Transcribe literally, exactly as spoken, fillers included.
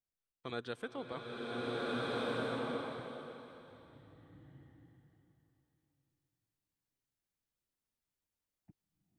T'en as déjà fait toi ou pas?